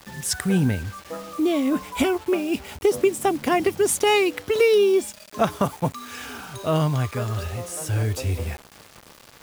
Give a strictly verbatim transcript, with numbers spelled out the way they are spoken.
screaming. No, help me. There's been some kind of mistake, please. Oh, oh my God, it's so tedious.